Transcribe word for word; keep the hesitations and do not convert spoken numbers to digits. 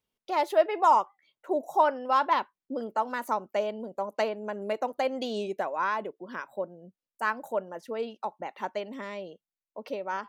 แกช่วยไปบอกทุกคนว่าแบบมึงต้องมาซ้อมเต้นมึงต้องเต้นมันไม่ต้องเต้นดีแต่ว่าเดี๋ยวกูหาคนจ้างคนมาช่วยออกแบบท่าเต้นให้โอเคเปล่า